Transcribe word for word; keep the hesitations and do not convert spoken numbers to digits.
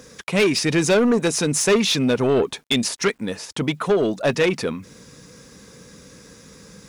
case, it is only the sensation that ought, in strictness, to be called a datum.